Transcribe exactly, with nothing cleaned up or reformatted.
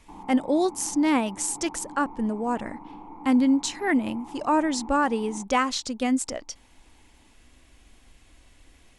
An old snag sticks up in the water, and in turning, the otter's body is dashed against it.